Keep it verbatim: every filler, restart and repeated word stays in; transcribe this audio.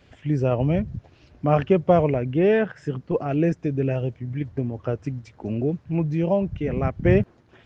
conflits armés marqués par la guerre, surtout à l'est de la République démocratique du Congo. Nous dirons que la paix